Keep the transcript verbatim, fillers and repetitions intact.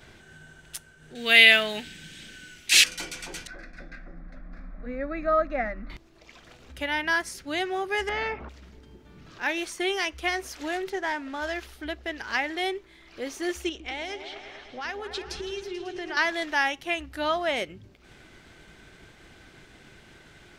Well... Here we go again. Can I not swim over there? Are you saying I can't swim to that mother flippin' island? Is this the edge? Why would you tease me with an island that I can't go in?